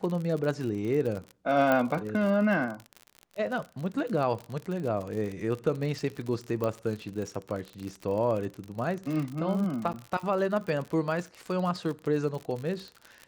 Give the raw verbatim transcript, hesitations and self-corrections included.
economia brasileira. Ah, bacana. É, não, muito legal, muito legal. É, eu também sempre gostei bastante dessa parte de história e tudo mais. Uhum. Então tá, tá valendo a pena. Por mais que foi uma surpresa no começo,